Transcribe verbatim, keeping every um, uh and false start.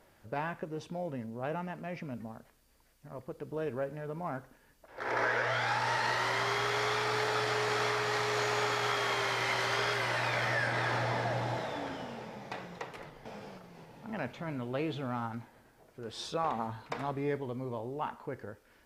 back of this molding right on that measurement mark. Here, I'll put the blade right near the mark. I'm going to turn the laser on for the saw, and I'll be able to move a lot quicker.